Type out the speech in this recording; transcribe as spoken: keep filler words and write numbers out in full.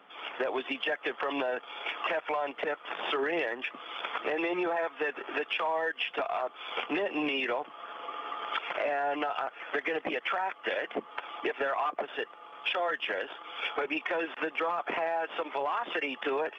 that was ejected from the Teflon-tipped syringe. And then you have the, the charged uh, knitting needle, and uh, they're going to be attracted if they're opposite charges. But because the drop has some velocity to it,